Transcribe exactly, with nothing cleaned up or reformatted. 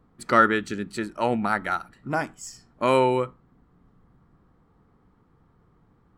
It's garbage, and it's just, oh my god. Nice. Oh